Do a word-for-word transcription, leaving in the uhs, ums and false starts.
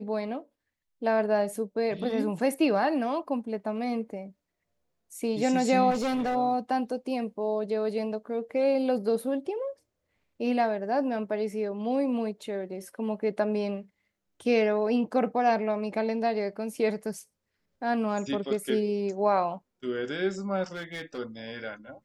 Bueno, la verdad es súper, pues es Sí, un festival, ¿no? Completamente. Sí, sí, yo sí, no sí, llevo son yendo tanto tiempo, llevo yendo creo que los dos últimos y la verdad me han parecido muy, muy chéveres, como que también quiero incorporarlo a mi calendario de conciertos anual sí, porque porque sí, wow. tú eres más reggaetonera, ¿no?